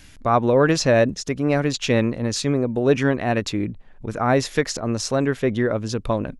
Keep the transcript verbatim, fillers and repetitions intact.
Bob lowered his head, sticking out his chin and assuming a belligerent attitude, with eyes fixed on the slender figure of his opponent.